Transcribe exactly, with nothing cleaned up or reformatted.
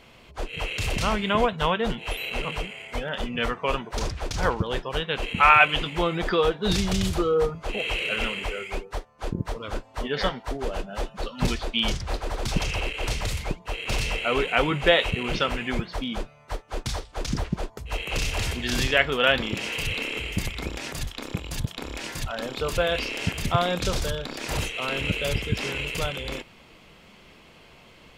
No, you know what? No, I didn't. No. Yeah, you never caught him before. I really thought I did. I was the one that caught the zebra. Oh, I don't know what he does either. Whatever. He does something cool, I imagine. Something with speed. I would, I would bet it was something to do with speed. Which is exactly what I need. I am so fast. I am so fast. I am the fastest in the planet.